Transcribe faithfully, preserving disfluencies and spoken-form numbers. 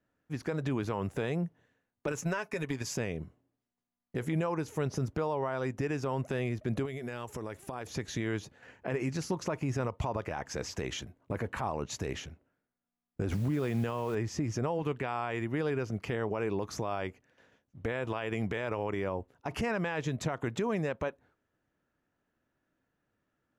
He's going to do his own thing, but it's not going to be the same. If you notice, for instance, Bill O'Reilly did his own thing. He's been doing it now for like five, six years, and he just looks like he's on a public access station, like a college station. There's really no, he's an older guy. He really doesn't care what he looks like. Bad lighting, bad audio. I can't imagine Tucker doing that, but